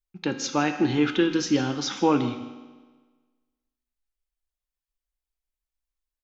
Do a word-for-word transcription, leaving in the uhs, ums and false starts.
der zweiten Hälfte des Jahres vorliegen.